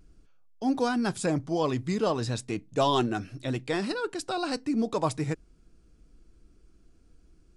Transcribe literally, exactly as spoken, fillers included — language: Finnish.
Onko N F C:n puoli virallisesti done? Eli he oikeastaan lähdettiin mukavasti he...